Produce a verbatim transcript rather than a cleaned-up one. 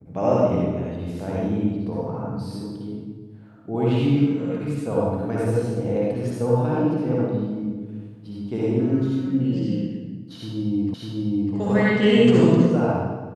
baladeira, né? De sair, de tomar, não sei o quê. Hoje é cristão, mas assim, é cristão raiz mesmo, de, de querer te, te, te, como fala? Converter e tudo. Evangelizar.